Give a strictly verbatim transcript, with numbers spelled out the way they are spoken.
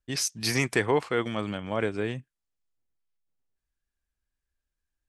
Isso desenterrou, foi algumas memórias aí?